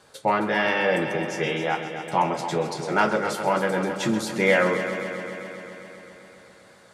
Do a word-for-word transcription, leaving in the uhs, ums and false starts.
respondent, and you can say yeah, Thomas Jones is another respondent, and then choose their